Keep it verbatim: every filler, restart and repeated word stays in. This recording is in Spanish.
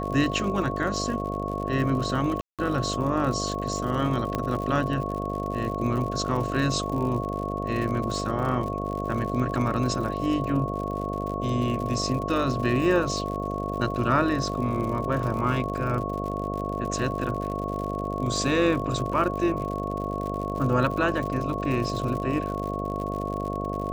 De hecho, en Guanacaste eh, me gustaba mucho ir a las sodas que estaban a la parte de la playa, eh, comer un pescado fresco, eh, me gustaba también comer camarones al ajillo y distintas bebidas naturales como agua de Jamaica, etcétera. Usted, por su parte, cuando va a la playa, ¿qué es lo que se suele pedir?